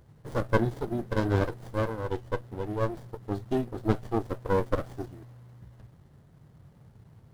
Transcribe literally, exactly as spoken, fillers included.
Za tenisový trenér Sir Richard Williams to později označil za projev rasismu.